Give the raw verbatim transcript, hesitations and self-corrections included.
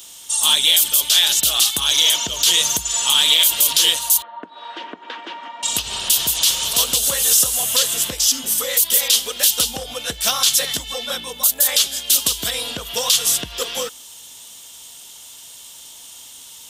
I am the master, I am the myth, I am the myth. Unawareness of my presence makes you fair game, but at the moment of contact you remember my name. Feel the pain of others, the burden.